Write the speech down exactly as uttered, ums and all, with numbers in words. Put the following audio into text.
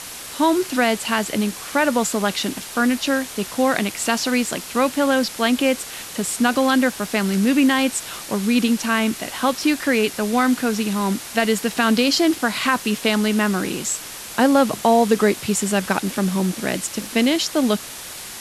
Home Threads has an incredible selection of furniture, decor, and accessories like throw pillows, blankets, to snuggle under for family movie nights or reading time that helps you create the warm, cozy home that is the foundation for happy family memories. I love all the great pieces I've gotten from Home Threads to finish the look